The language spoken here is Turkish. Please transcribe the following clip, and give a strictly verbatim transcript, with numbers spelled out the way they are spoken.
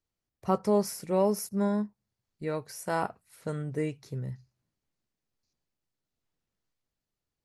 Patos Rolls mu yoksa fındıki mi?